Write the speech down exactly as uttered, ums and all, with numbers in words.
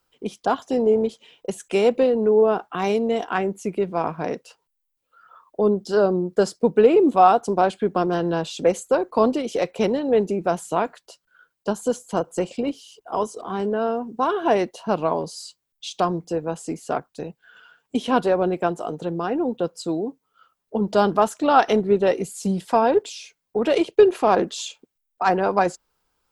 Ich dachte nämlich, es gäbe nur eine einzige Wahrheit. Und ähm, das Problem war, zum Beispiel bei meiner Schwester, konnte ich erkennen, wenn die was sagt, dass es tatsächlich aus einer Wahrheit heraus stammte, was sie sagte. Ich hatte aber eine ganz andere Meinung dazu. Und dann war es klar, entweder ist sie falsch oder ich bin falsch. Einer weiß